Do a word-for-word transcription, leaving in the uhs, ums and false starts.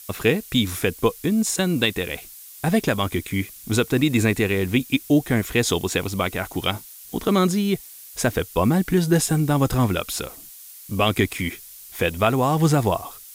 frais, puis vous ne faites pas une scène d'intérêt. Avec la Banque Q, vous obtenez des intérêts élevés et aucun frais sur vos services bancaires courants. Autrement dit, ça fait pas mal plus de scènes dans votre enveloppe, ça. Banque Q, faites valoir vos avoirs.